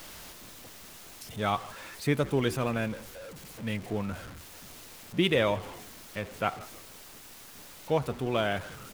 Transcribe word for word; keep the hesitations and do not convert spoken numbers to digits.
Ja siitä tuli sellainen niin kuin video, että kohta tulee